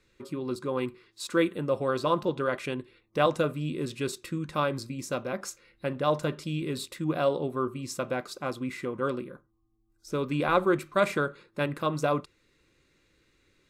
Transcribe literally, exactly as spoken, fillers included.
molecule is going straight in the horizontal direction, delta V is just two times V sub x, and delta T is two L over V sub x as we showed earlier. So the average pressure then comes out